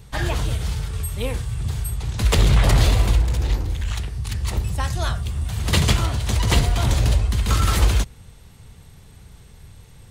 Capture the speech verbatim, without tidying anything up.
There. Satchel out.